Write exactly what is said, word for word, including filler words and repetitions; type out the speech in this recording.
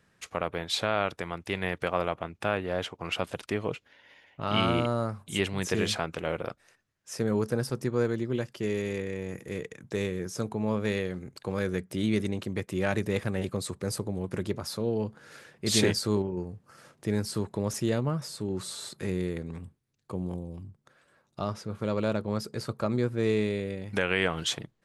pues, para pensar, te mantiene pegado a la pantalla, eso con los acertijos, y, Ah, y es muy sí. interesante, la verdad. Sí, me gustan esos tipos de películas que eh, te- son como de como detective, tienen que investigar y te dejan ahí con suspenso como, pero ¿qué pasó? Y tienen Sí, su, tienen sus, ¿cómo se llama? Sus, em, como, ah, se me fue la palabra, como es- esos cambios de, de guión, sí.